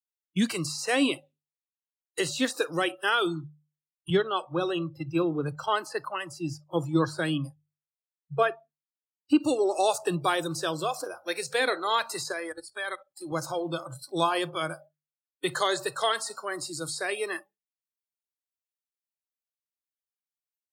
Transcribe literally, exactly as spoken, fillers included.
You can say it. It's just that right now, you're not willing to deal with the consequences of your saying it. But people will often buy themselves off of that. Like, it's better not to say it. It's better to withhold it or to lie about it. Because the consequences of saying it